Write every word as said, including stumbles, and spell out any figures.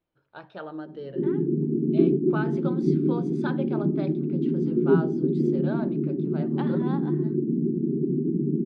Aquela madeira. É quase como se fosse, sabe aquela técnica de fazer vaso de cerâmica que vai rodando? Aham, aham.